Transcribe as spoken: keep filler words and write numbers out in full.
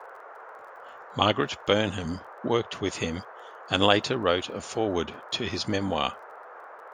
Margaret Burnham worked with him and later wrote a foreword to his memoir.